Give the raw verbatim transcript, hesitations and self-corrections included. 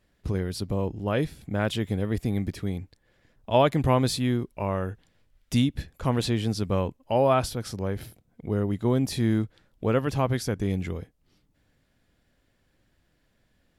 players about life, magic, and everything in between. All I can promise you are deep conversations about all aspects of life where we go into whatever topics that they enjoy.